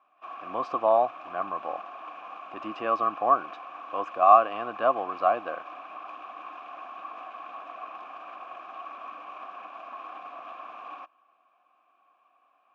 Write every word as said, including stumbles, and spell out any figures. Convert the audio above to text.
and most of all, memorable. The details are important. Both God and the devil reside there.